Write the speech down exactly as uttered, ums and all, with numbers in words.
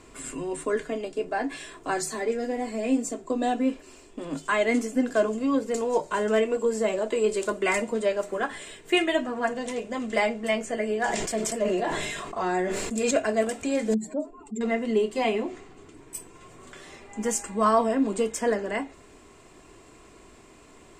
Fold करने के बाद। और साड़ी वगैरह है, इन सबको मैं अभी आयरन जिस दिन करूंगी उस दिन वो अलमारी में घुस जाएगा, तो ये जगह ब्लैंक हो जाएगा पूरा। फिर मेरा भगवान का घर एकदम ब्लैंक ब्लैंक सा लगेगा, अच्छा अच्छा लगेगा। और ये जो अगरबत्ती है दोस्तों जो मैं अभी लेके आई हूँ, जस्ट वाव है, मुझे अच्छा लग रहा है।